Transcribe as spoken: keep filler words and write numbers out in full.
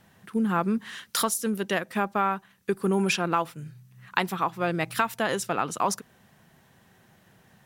tun haben. Trotzdem wird der Körper ökonomischer laufen. Einfach auch, weil mehr Kraft da ist, weil alles ausge...